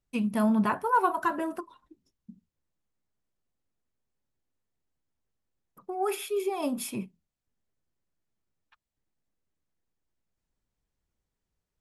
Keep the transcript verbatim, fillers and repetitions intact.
Então não dá pra eu lavar meu cabelo tão. Oxi, gente.